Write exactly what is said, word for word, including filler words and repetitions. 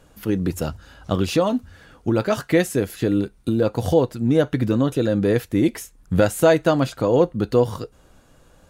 פריד ביצע. הראשון, הוא לקח כסף של לקוחות מהפקדונות שלהם ב-אף טי אקס, ועשה איתם השקעות בתוך